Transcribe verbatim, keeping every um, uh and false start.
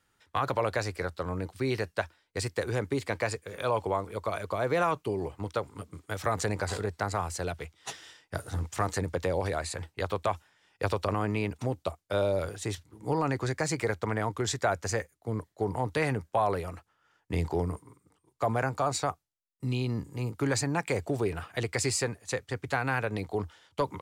Mä oon aika paljon käsikirjoittanut niin kuin viihdettä ja sitten yhden pitkän käsi- elokuvan, joka, joka ei vielä ole tullut, mutta me Frantzenin kanssa yritetään saada se läpi. Ja Frantzenin Pete ohjaisi sen. Ja tota, ja tota noin niin, mutta ö, siis mulla niin kuin se käsikirjoittaminen on kyllä sitä, että se kun, kun on tehnyt paljon niin kuin kameran kanssa, niin, niin kyllä sen näkee kuvina. Eli siis sen, se, se pitää nähdä niin kuin, to,